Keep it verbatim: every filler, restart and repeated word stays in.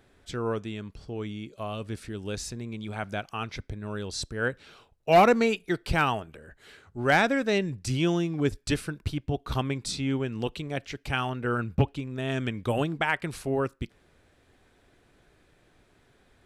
or the employee of, if you're listening and you have that entrepreneurial spirit, automate your calendar. Rather than dealing with different people coming to you and looking at your calendar and booking them and going back and forth.